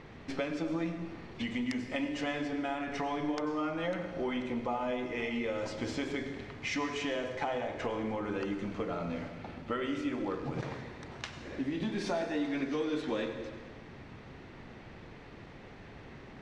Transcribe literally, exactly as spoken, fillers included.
Expensively, you can use any transit-mounted trolling motor on there, or you can buy a uh, specific short shaft kayak trolling motor that you can put on there. Very easy to work with. If you do decide that you're going to go this way,